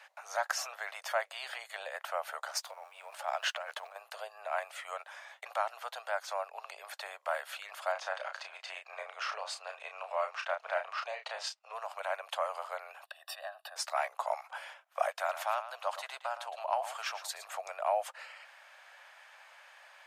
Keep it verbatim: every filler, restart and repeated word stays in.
Sachsen will die zwei G Regel etwa für Gastronomie und Veranstaltungen drinnen einführen. In Baden-Württemberg sollen Ungeimpfte bei vielen Freizeitaktivitäten in geschlossenen Innenräumen statt mit einem Schnelltest nur noch mit einem teureren P C R-Test reinkommen. Weiter an Fahrt nimmt auch die Debatte um Auffrischungsimpfungen auf.